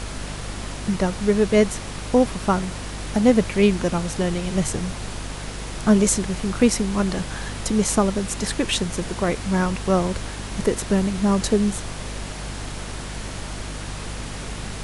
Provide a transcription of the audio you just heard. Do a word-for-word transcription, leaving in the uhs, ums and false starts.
and dug riverbeds, all for fun. I never dreamed that I was learning a lesson. I listened with increasing wonder to Miss Sullivan's descriptions of the great round world with its burning mountains,